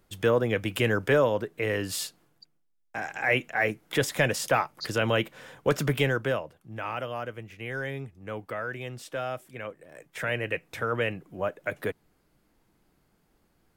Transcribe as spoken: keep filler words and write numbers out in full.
building a beginner build is I I just kind of stop because I'm like, what's a beginner build? Not a lot of engineering, no Guardian stuff, you know, trying to determine what a good